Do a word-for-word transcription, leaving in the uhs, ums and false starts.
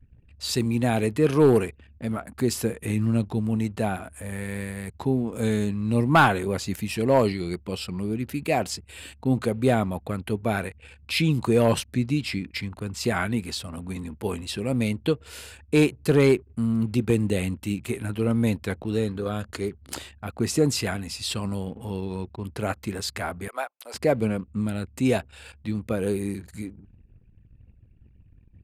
seminare terrore, eh, ma questo è in una comunità eh, co- eh, normale, quasi fisiologico, che possono verificarsi. Comunque abbiamo a quanto pare cinque ospiti, c- cinque anziani che sono quindi un po' in isolamento, e tre mh, dipendenti che naturalmente, accudendo anche a questi anziani, si sono oh, contratti la scabbia. Ma la scabbia è una malattia di un pa- che